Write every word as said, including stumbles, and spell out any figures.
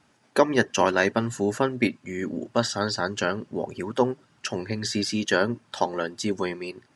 今日在禮賓府分別與湖北省省長王曉東、重慶市市長唐良智會面